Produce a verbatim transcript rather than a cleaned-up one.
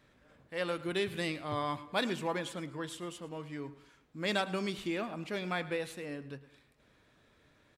Hello, good evening. Uh, my name is Robinson Grasso. Some of you may not know me here. I'm trying my best and